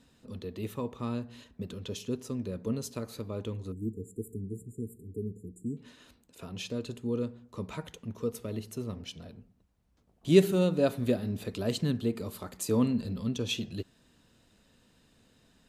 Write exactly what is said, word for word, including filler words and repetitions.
und der D V P A L mit Unterstützung der Bundestagsverwaltung sowie der Stiftung Wissenschaft und Demokratie veranstaltet wurde, kompakt und kurzweilig zusammenschneiden. Hierfür werfen wir einen vergleichenden Blick auf Fraktionen in unterschiedlichen